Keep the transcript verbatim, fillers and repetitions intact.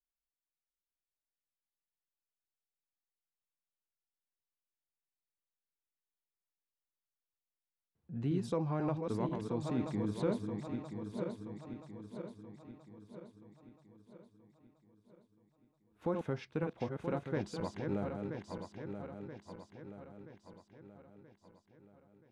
De som har nattevakt på sykehuset, får først rapport fra kveldsvaktene.